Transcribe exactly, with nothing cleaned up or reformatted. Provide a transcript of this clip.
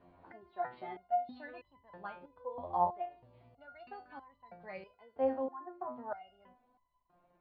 construction that is sure to keep it light and cool all day. Noriko colors are great as they have a wonderful variety of